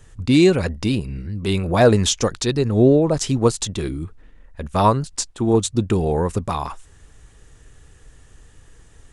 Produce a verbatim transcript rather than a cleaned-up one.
Deir ad-Din, being well instructed in all that he was to do, advanced towards the door of the bath.